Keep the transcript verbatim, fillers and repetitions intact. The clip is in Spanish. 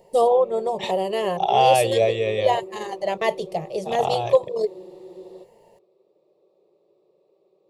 No, no, no, para nada. No es Ay, una ay, ay, película ay. ah, dramática, es más bien Ay, como